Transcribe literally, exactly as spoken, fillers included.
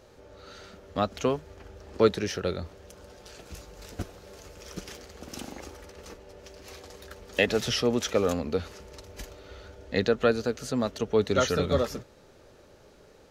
মাত্র পঁয়ত্রিশশো টাকা। এটা হচ্ছে সবুজ কালারের মধ্যে, এটার প্রাইস থাকতেছে মাত্র পঁয়ত্রিশশো টাকা।